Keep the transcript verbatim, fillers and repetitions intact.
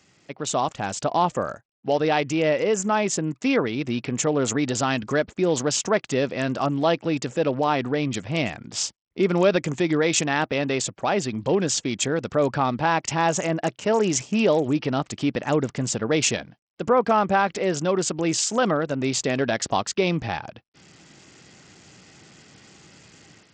Microsoft has to offer. While the idea is nice in theory, the controller's redesigned grip feels restrictive and unlikely to fit a wide range of hands. Even with a configuration app and a surprising bonus feature, the Pro Compact has an Achilles heel weak enough to keep it out of consideration. The Pro Compact is noticeably slimmer than the standard Xbox gamepad.